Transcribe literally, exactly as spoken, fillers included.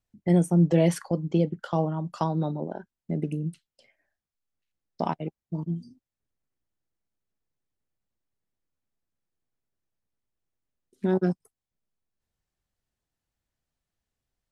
En azından dress code diye bir kavram kalmamalı. Ne bileyim. Bu da ayrı bir konu. Evet.